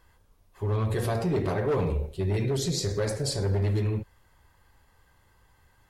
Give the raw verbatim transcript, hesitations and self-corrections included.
Furono anche fatti dei paragoni, chiedendosi se questa sarebbe divenuta